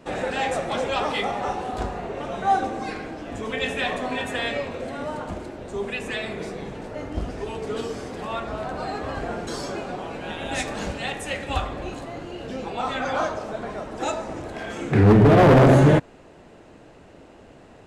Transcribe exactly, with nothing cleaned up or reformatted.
Next, watch the up kick. Two minutes there, two minutes there. Two minutes there. Go, go, come on. Next, that's it, come on. Come on, everyone. Up. Here we go.